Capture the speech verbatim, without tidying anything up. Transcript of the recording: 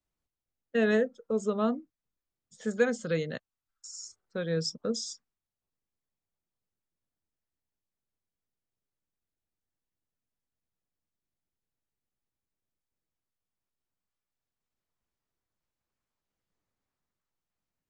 Evet, o zaman sizde mi sıra yine? Soruyorsunuz.